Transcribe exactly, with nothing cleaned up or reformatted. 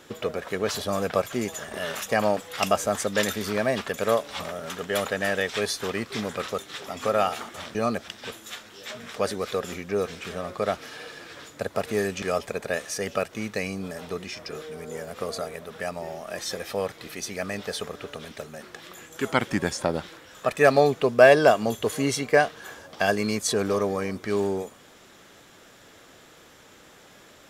Perché queste sono le partite, eh, stiamo abbastanza bene fisicamente, però eh, dobbiamo tenere questo ritmo per ancora quasi quattordici giorni, ci sono ancora tre partite del Giro, altre tre, sei partite in dodici giorni, quindi è una cosa che dobbiamo essere forti fisicamente e soprattutto mentalmente. Che partita è stata? Partita molto bella, molto fisica, all'inizio il loro in più